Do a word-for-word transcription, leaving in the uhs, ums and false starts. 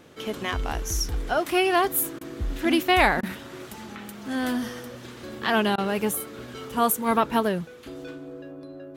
kidnap us. Okay, that's pretty fair. Uh, I don't know, I guess tell us more about Pelu.